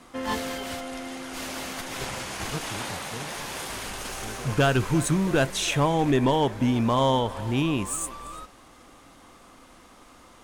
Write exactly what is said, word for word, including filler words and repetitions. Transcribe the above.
در حضورت شام ما بیماه نیست.